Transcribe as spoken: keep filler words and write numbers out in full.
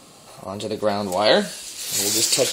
onto the ground wire. We'll just touch